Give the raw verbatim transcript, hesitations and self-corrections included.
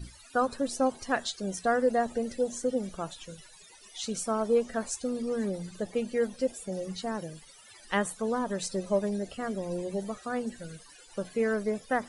felt herself touched and started up into a sitting posture. She saw the accustomed room, the figure of Dibson in shadow, as the latter stood holding the candle a little behind her, for fear of the effect